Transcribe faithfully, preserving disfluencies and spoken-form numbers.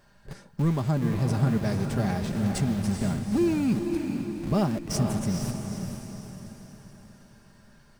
Room one hundred has one hundred bags of trash, and in two minutes it's done. Whee! But since it's in